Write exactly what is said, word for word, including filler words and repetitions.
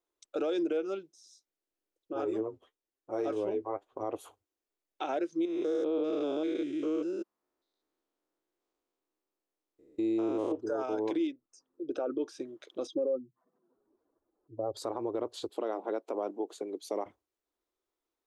راين رينولدز، اسمع عنه؟ ايوه ايوه عارفه؟ ايوه عارف عارفه. عارف مين بتاع برضه كريد بتاع البوكسينج الاسمراني؟ بقى بصراحة ما جربتش اتفرج على حاجات تبع البوكسنج بصراحة.